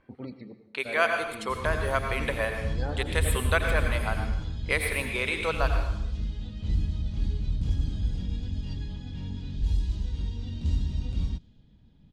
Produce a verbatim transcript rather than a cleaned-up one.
ਕਿੱਗਾ ਇੱਕ ਛੋਟਾ ਜਿਹਾ ਪਿੰਡ ਹੈ ਜਿੱਥੇ ਸੁੰਦਰ ਝਰਨੇ ਹਨ। ਇਹ ਸ੍ਰਿੰਗੇਰੀ ਤੋਂ ਲੱਗ